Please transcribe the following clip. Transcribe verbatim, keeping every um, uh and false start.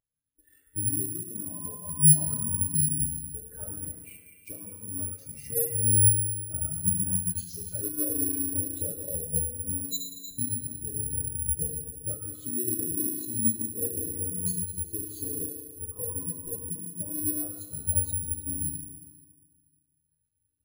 The heroes of the novel are modern men and women. They're cutting edge. Jonathan writes in shorthand. Um, Mina uses a typewriter. She types up all of their journals. Mina's my favorite character in the book. Doctor Seward and Lucy record their journals into the first sort of recording equipment phonographs, and Helsing performed